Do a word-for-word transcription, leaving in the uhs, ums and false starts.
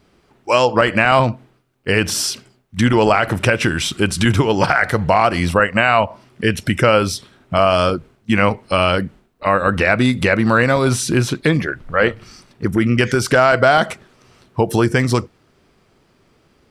Well, right now, it's due to a lack of catchers. It's due to a lack of bodies. Right now, it's because, uh, you know, uh, our, our Gabby, Gabby Moreno is is injured, right? If we can get this guy back, hopefully things look